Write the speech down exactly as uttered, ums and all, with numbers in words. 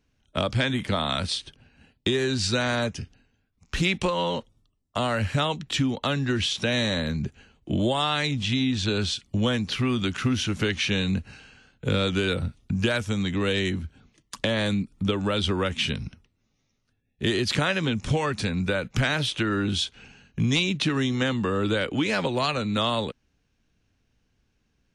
uh, Pentecost is that people are helped to understand why Jesus went through the crucifixion, uh, the death in the grave, and the resurrection. It's kind of important that pastors need to remember that we have a lot of knowledge